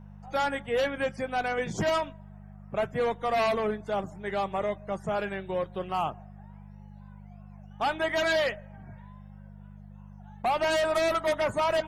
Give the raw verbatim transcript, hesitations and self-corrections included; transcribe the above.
రాష్ట్రానికి ఏమి తెచ్చిందనే విషయం ప్రతి ఒక్కరూ ఆలోచించాల్సిందిగా మరొక్కసారి నేను కోరుతున్నా. అందుకని పదహైదు రోజులకు ఒకసారి